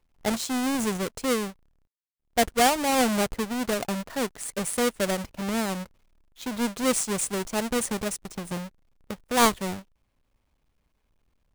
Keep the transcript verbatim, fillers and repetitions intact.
and she uses it too. But well knowing that to wheedle and coax is safer than to command, she judiciously tempers her despotism with flattery.